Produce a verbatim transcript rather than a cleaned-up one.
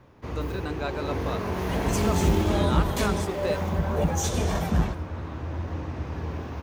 ಅಂತಂದ್ರೆ ನಂಗಾಗಲ್ಲಪ್ಪ. ನಾಟಕ ಅನ್ಸುತ್ತೆ.